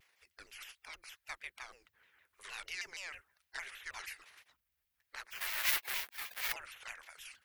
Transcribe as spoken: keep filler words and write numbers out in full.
Instance Kapitan Vladimir Arzymasov. That's for service.